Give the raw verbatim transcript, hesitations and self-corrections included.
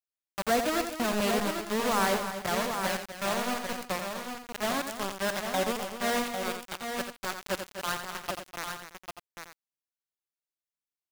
A regular snail maiden with blue eyes, yellow eyes, yellow crystal, yellow shoulder, and always carrying eggs to the top of the flying of the flying.